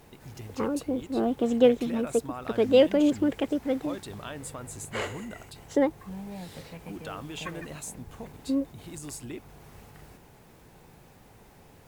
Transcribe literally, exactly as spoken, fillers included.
Identität. Ja, якесь гельки проделал, кто не смотрит, как проделал. Heute im einundzwanzigsten Jahrhundert. Gut, da haben wir schon den ersten Punkt. Jesus lebt.